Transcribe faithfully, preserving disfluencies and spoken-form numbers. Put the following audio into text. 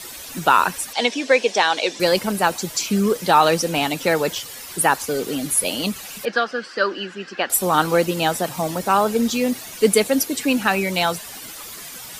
box. And if you break it down, it really comes out to two dollars a manicure, which is absolutely insane. It's also so easy to get salon-worthy nails at home with Olive and June. The difference between how your nails